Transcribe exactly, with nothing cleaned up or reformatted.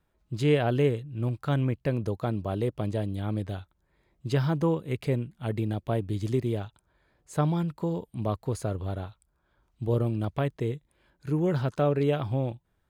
ᱡᱮ ᱟᱞᱮ ᱱᱚᱝᱠᱟᱱ ᱢᱤᱫᱴᱟᱝ ᱫᱳᱠᱟᱱ ᱵᱟᱞᱮ ᱯᱟᱸᱡᱟ ᱧᱟᱢ ᱮᱫᱟ ᱡᱟᱦᱟᱸ ᱫᱚ ᱮᱠᱷᱮᱱ ᱟᱹᱰᱤ ᱱᱟᱯᱟᱭ ᱵᱤᱡᱽᱞᱤ ᱨᱮᱭᱟᱜ ᱥᱟᱢᱟᱱ ᱠᱚ ᱵᱟᱠᱚ ᱥᱟᱨᱵᱷᱟᱨᱟ, ᱵᱚᱨᱚᱝ ᱱᱟᱯᱟᱭᱛᱮ ᱨᱩᱣᱟᱹᱲ ᱦᱟᱛᱟᱣ ᱨᱮᱭᱟᱜ ᱦᱚᱸ